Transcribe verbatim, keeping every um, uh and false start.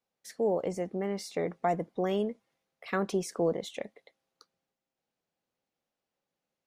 The school is administered by the Blaine County School District.